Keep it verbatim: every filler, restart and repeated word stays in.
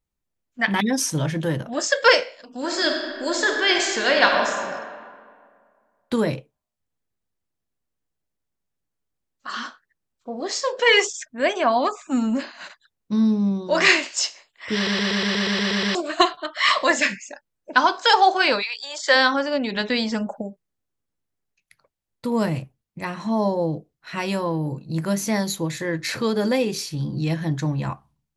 男男人死了是对的。不是被不是不是被蛇咬死的对，啊，不是被蛇咬死的，我感嗯，觉对，我想想，然后最后会有一个医生，然后这个女的对医生哭。对，然后还有一个线索是车的类型也很重要。